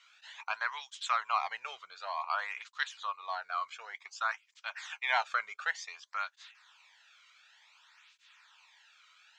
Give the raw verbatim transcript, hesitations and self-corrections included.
And they're all so nice. I mean, Northerners are. I mean, if Chris was on the line now, I'm sure he could say, you know how friendly Chris is, but...